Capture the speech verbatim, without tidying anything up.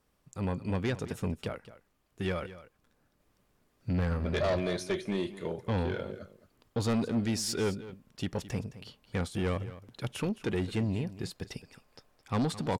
Man, man vet att det funkar. Det gör det. Men, Men det är andningsteknik och... Ja. Ja. Och sen en viss uh, typ av tänk. Medan du gör, jag tror inte det är genetiskt betingat. Han måste bara